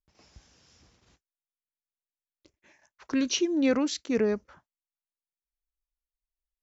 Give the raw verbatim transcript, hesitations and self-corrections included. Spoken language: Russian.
включи мне русский рэп